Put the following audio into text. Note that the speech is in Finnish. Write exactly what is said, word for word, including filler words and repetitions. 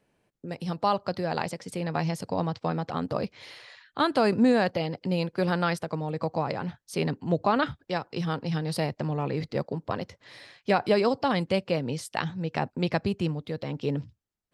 ihan palkkatyöläiseksi siinä vaiheessa, kun omat voimat antoi, antoi myöten, niin kyllähän Naistakomo oli koko ajan siinä mukana, ja ihan, ihan jo se, että mulla oli yhtiökumppanit. Ja, ja jotain tekemistä, mikä, mikä piti mut jotenkin